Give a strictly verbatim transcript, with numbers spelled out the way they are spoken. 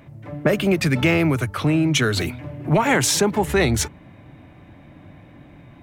making it to the game with a clean jersey. Why are simple things